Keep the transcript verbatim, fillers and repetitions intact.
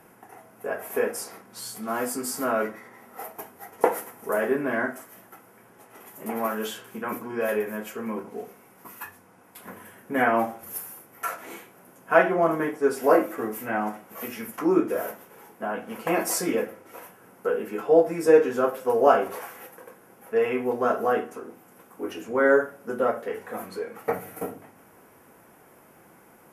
that fits nice and snug right in there. And you want to just, you don't glue that in, that's removable. Now, how you want to make this light proof now is you've glued that. Now, you can't see it, but if you hold these edges up to the light, they will let light through, which is where the duct tape comes in.